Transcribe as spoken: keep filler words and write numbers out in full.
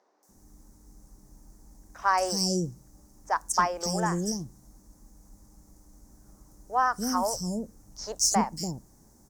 ใครจะไปรู้ล่ะว่าเขาคิดแบบ